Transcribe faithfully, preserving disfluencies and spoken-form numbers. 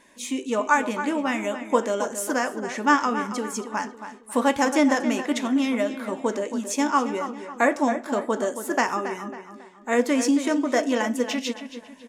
区有 二点六万人获得了四百五十万澳元救济款，符合条件的每个成年人可获得一千澳元，儿童可获得四百澳元。而最新宣布的一篮子支持